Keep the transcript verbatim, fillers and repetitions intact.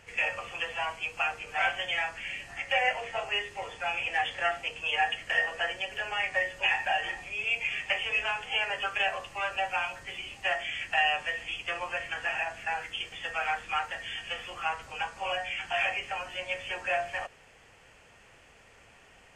osmdesátým pátým narozeninám, které oslavuje spolu s námi i náš krásný knírač, kterého tady někdo má, je tady spousta lidí, takže my vám přejeme dobré odpoledne vám, kteří jste e, ve svých domovech na zahrádkách, či třeba nás máte ve sluchátku na kole, a taky samozřejmě přeju krásné